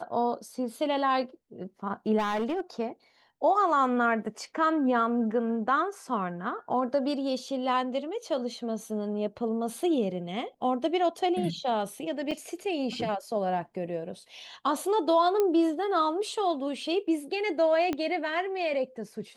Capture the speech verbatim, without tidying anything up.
o silsileler ilerliyor ki o alanlarda çıkan yangından sonra orada bir yeşillendirme çalışmasının yapılması yerine orada bir otel inşası ya da bir site inşası olarak görüyoruz. Aslında doğanın bizden almış olduğu şeyi biz gene doğaya geri vermeyerek de suçluyoruz.